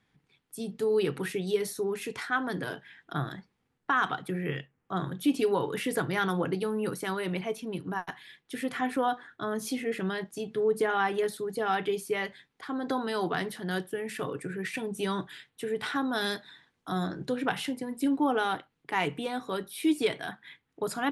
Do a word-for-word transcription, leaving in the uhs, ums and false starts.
基督，也不是耶稣，是他们的嗯、呃、爸爸，就是嗯具体我是怎么样的，我的英语有限，我也没太听明白。就是他说嗯其实什么基督教啊、耶稣教啊这些，他们都没有完全的遵守就是圣经，就是他们嗯都是把圣经经过了改编和曲解的。我从来